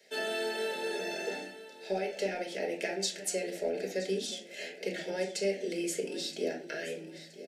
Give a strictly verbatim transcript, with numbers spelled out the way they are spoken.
Heute habe ich eine ganz spezielle Folge für dich, denn heute lese ich dir ein